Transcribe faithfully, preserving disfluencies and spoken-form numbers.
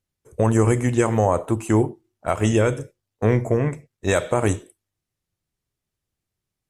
ont lieu régulièrement à Tokyo, à Riyad, Hong Kong et à Paris.